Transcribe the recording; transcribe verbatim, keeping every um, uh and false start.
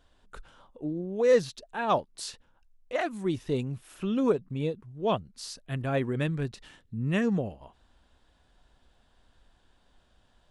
whizzed out. Everything flew at me at once, and I remembered no more.